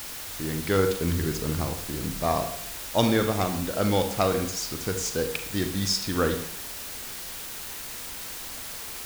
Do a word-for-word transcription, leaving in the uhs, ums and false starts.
being good and who is unhealthy and bad. On the other hand, a more telling statistic, the obesity rate